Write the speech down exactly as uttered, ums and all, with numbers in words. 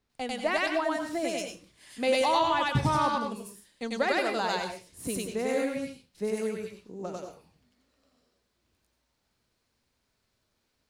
And, and that, that one thing made all my problems in regular life seem very, very low.